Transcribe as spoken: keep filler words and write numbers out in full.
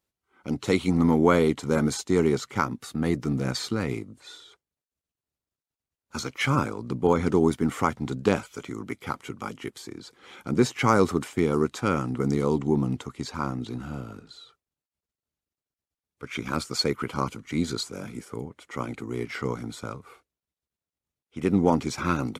and taking them away to their mysterious camps made them their slaves. As a child, the boy had always been frightened to death that he would be captured by gypsies, and this childhood fear returned when the old woman took his hands in hers. But she has the Sacred Heart of Jesus there, he thought, trying to reassure himself. He didn't want his hand